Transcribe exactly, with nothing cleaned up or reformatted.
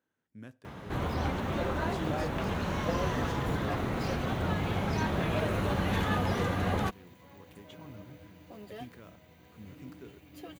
met them. 언제? 그러니까 you think the